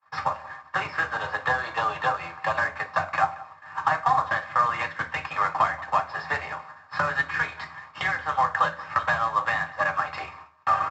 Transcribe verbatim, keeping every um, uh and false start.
Please visit us at w w w dot nerdkits dot com. I apologize for all the extra thinking required to watch this video, so as a treat, here are some more clips from Battle of the Bands at M I T.